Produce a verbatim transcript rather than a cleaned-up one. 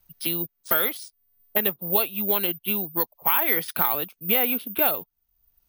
do first. And if what you want to do requires college, yeah, you should go.